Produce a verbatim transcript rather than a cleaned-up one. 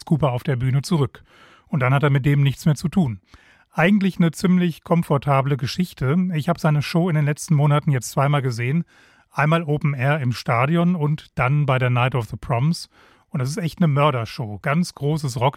Cooper auf der Bühne zurück. Und dann hat er mit dem nichts mehr zu tun. Eigentlich eine ziemlich komfortable Geschichte. Ich habe seine Show in den letzten Monaten jetzt zweimal gesehen. Einmal Open Air im Stadion und dann bei der Night of the Proms. Und das ist echt eine Mördershow. Ganz großes Rock